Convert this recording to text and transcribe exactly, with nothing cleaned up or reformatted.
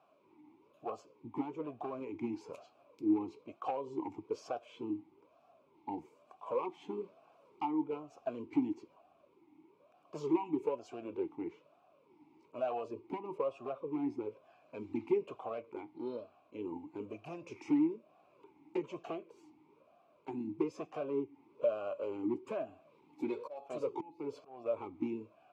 was gradually going against us was because of the perception of corruption, arrogance, and impunity. This is long before this radio declaration. And it was important for us to recognize that and begin to correct that, yeah. you know, and begin to train, educate, and basically uh, uh, return to the core principles that have been